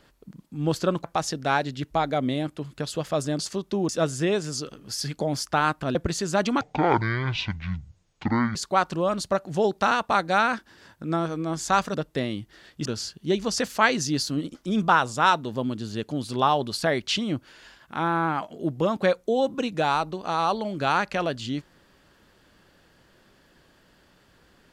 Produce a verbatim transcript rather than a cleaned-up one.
mostrando capacidade de pagamento que a sua fazenda futura. Às vezes se constata é precisar de uma carência de três, quatro anos para voltar a pagar na, na safra da tem. E aí você faz isso embasado, vamos dizer, com os laudos certinho, a, o banco é obrigado a alongar aquela dívida.